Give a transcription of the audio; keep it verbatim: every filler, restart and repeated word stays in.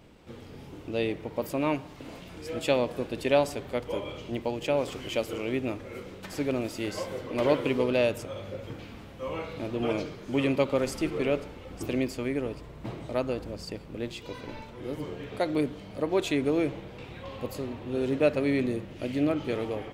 Да и по пацанам. Сначала кто-то терялся, как-то не получалось, что-то сейчас уже видно. Сыгранность есть, народ прибавляется. Я думаю, будем только расти вперед, стремиться выигрывать, радовать вас всех, болельщиков. Как бы рабочие голы. Ребята вывели один ноль первый гол.